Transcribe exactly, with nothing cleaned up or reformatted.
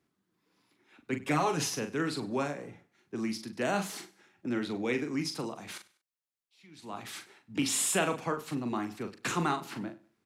But God has said there is a way that leads to death, and there is a way that leads to life. Choose life. Be set apart from the minefield. Come out from it.